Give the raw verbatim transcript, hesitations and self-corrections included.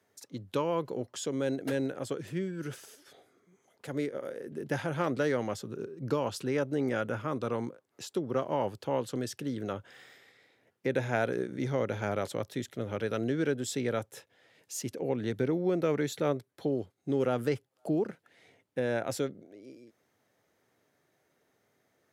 idag också, men, men alltså hur kan vi... Det här handlar ju om alltså gasledningar, det handlar om stora avtal som är skrivna. Är det här, vi hörde här alltså att Tyskland har redan nu reducerat sitt oljeberoende av Ryssland på några veckor. Eh, alltså...